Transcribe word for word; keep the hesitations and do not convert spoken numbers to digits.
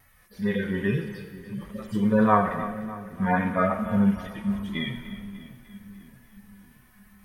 Es wäre gewillt, doch dazu in der Lage, meinen Daten vernünftig umzugehen.